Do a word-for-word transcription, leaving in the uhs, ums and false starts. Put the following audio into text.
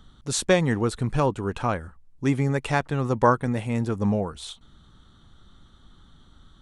The Spaniard was compelled to retire, leaving the captain of the bark in the hands of the Moors.